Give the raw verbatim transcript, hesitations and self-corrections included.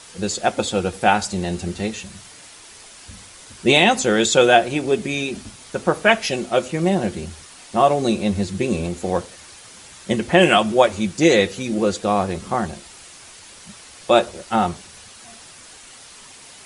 this episode of fasting and temptation? The answer is so that he would be the perfection of humanity, not only in his being, for independent of what he did, he was God incarnate. But um,